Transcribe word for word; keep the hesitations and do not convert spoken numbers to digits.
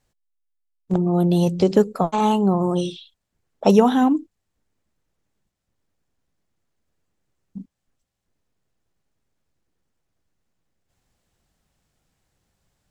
Ngồi nè, tụi tôi có ba người. Bà vô không?